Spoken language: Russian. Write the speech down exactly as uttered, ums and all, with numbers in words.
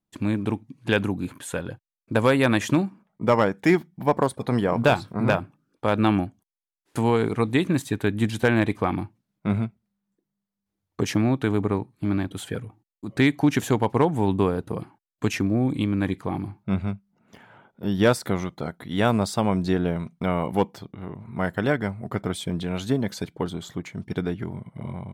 Мы друг для друга их писали. Давай я начну? Давай, ты вопрос, потом я вопрос. Да, угу. да, по одному. Твой род деятельности – это диджитальная реклама. Угу. Почему ты выбрал именно эту сферу? Ты кучу всего попробовал до этого. Почему именно реклама? Угу. Я скажу так. Я на самом деле... Вот моя коллега, у которой сегодня день рождения, кстати, пользуясь случаем, передаю